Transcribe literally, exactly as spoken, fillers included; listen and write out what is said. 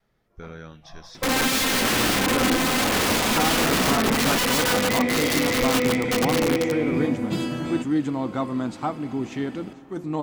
برایان چه which regional governments have negotiated with